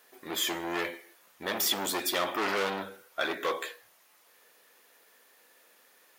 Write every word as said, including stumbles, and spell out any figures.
Monsieur Muet, même si vous étiez un peu jeune, à l'époque.